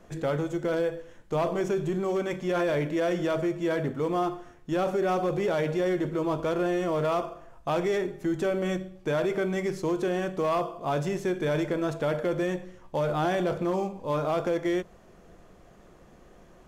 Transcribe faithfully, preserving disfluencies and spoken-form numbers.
Start हो चुका है। तो आप में से जिन लोगों ने किया है आईटीआई या फिर किया है डिप्लोमा, या फिर आप अभी आईटीआई डिप्लोमा कर रहे हैं और आप आगे फ्यूचर में तैयारी करने की सोच रहे हैं, तो आप आज ही से तैयारी करना स्टार्ट कर दें और आए लखनऊ और आ करके